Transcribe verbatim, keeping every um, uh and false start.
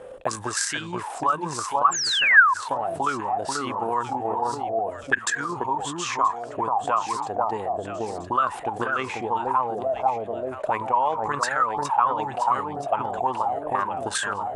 As the sea flooding the flat sands flew on the seaboard, the two hosts shocked with dust and din, left of the Latial Paladin, claimed all Prince Harold's howling kings on Corlin and the Sword.